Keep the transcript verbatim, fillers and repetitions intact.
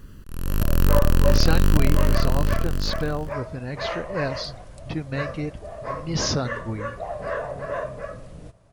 Sungui is often spelled with an extra S to make it Misungwi.